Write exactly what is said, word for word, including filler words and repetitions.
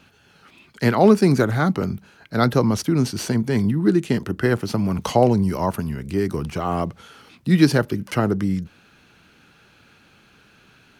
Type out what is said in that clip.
And all the things that happen, and I tell my students the same thing, you really can't prepare for someone calling you, offering you a gig or a job. You just have to try to be